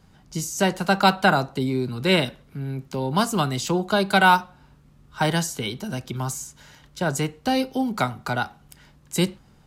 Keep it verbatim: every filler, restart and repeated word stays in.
実際戦ったらっていうので、うんと、まずはね、紹介から入らせていただきます。じゃあ、絶対音感から。絶